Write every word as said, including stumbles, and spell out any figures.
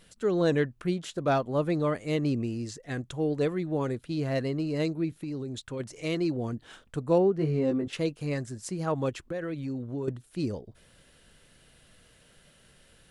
Mister Leonard preached about loving our enemies and told everyone if he had any angry feelings towards anyone to go to him and shake hands and see how much better you would feel.